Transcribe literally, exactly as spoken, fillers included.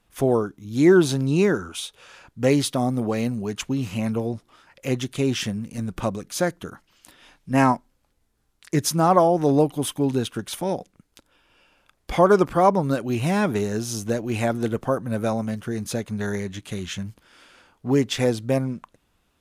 for years and years based on the way in which we handle education in the public sector. Now, it's not all the local school district's fault. Part of the problem that we have is, is that we have the Department of Elementary and Secondary Education, which has been